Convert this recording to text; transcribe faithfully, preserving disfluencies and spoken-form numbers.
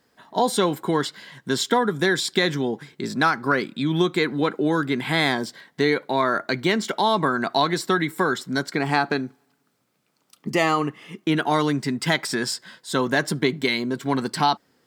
Also, of course, the start of their schedule is not great. You look at what Oregon has. They are against Auburn August thirty-first, and that's going to happen down in Arlington, Texas. So that's a big game. That's one of the top